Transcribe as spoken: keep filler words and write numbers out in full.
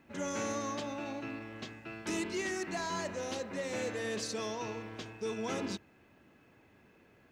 Did you die the day they sold the ones